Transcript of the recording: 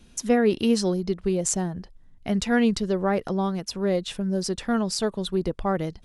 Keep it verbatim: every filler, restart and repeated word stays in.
Very easily did we ascend, and turning to the right along its ridge from those eternal circles we departed,